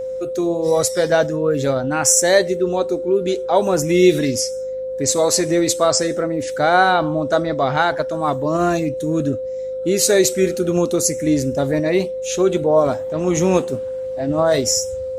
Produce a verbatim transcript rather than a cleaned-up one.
Eu estou hospedado hoje, ó, na sede do Motoclube Almas Livres. O pessoal cedeu espaço aí para mim ficar, montar minha barraca, tomar banho e tudo. Isso é o espírito do motociclismo, tá vendo aí? Show de bola, tamo junto, é nóis.